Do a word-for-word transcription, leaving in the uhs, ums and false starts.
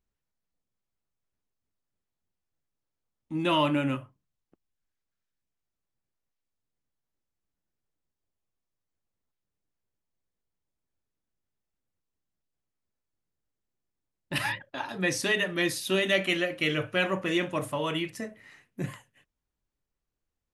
No, no, no. Ah, me suena, me suena que, la- que los perros pedían por favor irse.